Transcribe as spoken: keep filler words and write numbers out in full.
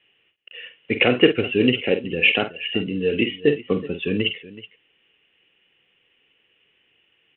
Bekannte Persönlichkeiten der Stadt sind in der Liste von Persönlichkeiten